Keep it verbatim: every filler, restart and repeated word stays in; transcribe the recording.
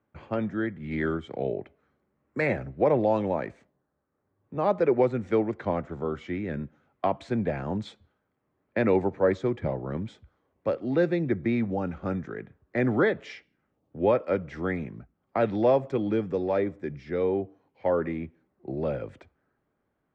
one hundred years old. Man, what a long life. Not that it wasn't filled with controversy and ups and downs and overpriced hotel rooms, but living to be one hundred and rich. What a dream. I'd love to live the life that Joe Hardy lived.